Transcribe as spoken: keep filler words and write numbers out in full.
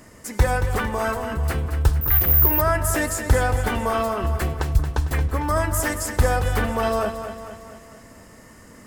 Girl, come on, come on, sexy girl, come on, come on, sexy girl, come on.